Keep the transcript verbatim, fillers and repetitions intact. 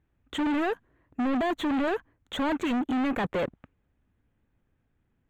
ᱪᱩᱞᱦᱟᱹ ᱱᱚᱰᱟ ᱪᱩᱞᱦᱟᱹ ᱪᱷᱚᱸᱪ ᱤᱧ ᱤᱱᱟᱹ ᱠᱟᱛᱮᱫ